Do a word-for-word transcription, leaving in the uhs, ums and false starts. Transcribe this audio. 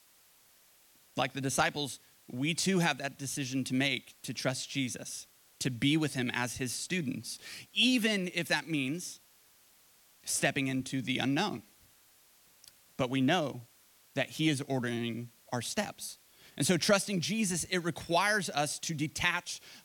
Like the disciples, we too have that decision to make to trust Jesus, to be with him as his students, even if that means stepping into the unknown. But we know that he is ordering our steps. And so trusting Jesus, it requires us to detach